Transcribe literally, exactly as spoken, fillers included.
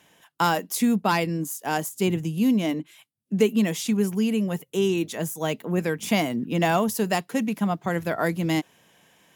uh, to Biden's uh, State of the Union, that, you know, she was leading with age as like with her chin, you know, so that could become a part of their argument.